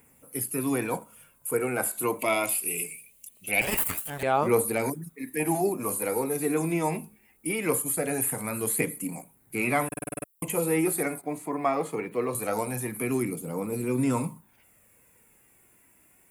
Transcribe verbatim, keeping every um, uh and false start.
este duelo fueron las tropas eh, realistas, ¿Ya? los dragones del Perú, los dragones de la Unión y los húsares de Fernando séptimo, que eran, muchos de ellos eran conformados, sobre todo los dragones del Perú y los dragones de la Unión,